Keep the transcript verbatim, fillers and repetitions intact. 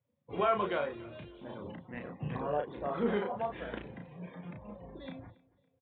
Where am I going? Middle. Middle. I like to start.